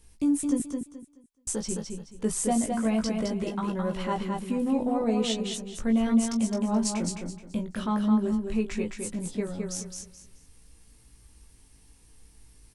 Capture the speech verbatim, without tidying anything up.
instancity. The Senate granted them the honor of having funeral orations pronounced in the rostrum, in common with patriots and heroes.